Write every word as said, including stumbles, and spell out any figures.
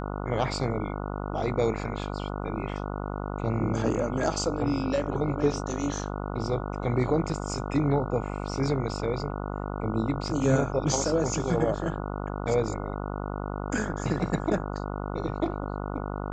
من احسن اللعيبه والفينشرز في التاريخ. كان الحقيقة من أحسن اللاعب الهجومي في كونتست التاريخ. بالظبط، كان بيكونتست ستين نقطه في سيزون من السوازن، كان بيجيب ستين يا نقطه مش خمس ماتشات ورا بعض سواسي. توازن يعني.